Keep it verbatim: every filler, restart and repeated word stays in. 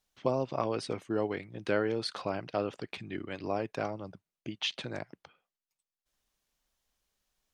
Twelve hours of rowing, and Darius climbed out of the canoe and lied down on the beach to nap.